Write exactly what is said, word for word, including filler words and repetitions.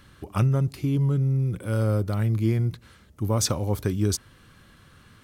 anderen Themen äh, dahingehend. Du warst ja auch auf der I S